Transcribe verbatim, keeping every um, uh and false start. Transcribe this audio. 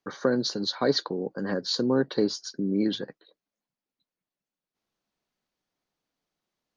were friends since high school and had similar tastes in music.